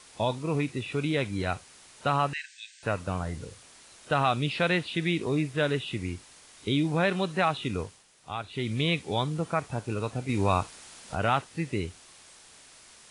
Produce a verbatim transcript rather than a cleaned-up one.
অগ্র হইতে সরিয়া গিয়া তাহাদের পশ্চাৎ দাঁড়াইল। তাহা মিশরের শিবির ও ইসরায়েলের শিবির এই উভয়ের মধ্যে আসিল, আর সেই মেঘ ও অন্ধকার থাকিল, তথাপি উহা রাত্রিতে